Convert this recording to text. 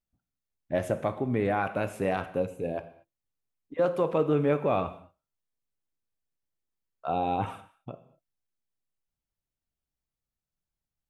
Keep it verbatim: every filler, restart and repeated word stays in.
Essa é pra comer. Ah, tá certo, tá certo. E a tua pra dormir é qual? Ah,